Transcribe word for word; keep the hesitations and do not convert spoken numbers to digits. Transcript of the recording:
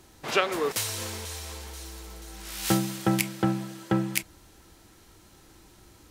General.